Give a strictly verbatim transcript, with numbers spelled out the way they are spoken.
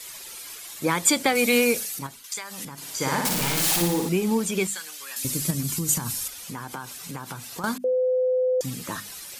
야채 따위를 납작 납작 얇고 네모지게 써는 모양을 뜻하는 부사 나박 나박과 입니다.